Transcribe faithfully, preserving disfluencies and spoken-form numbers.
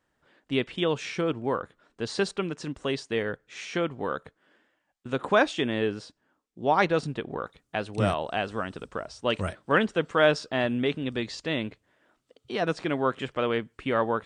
The appeal should work. The system that's in place there should work. The question is, why doesn't it work as well yeah. as running to the press? Like, right. running to the press and making a big stink, yeah, that's going to work just by the way P R works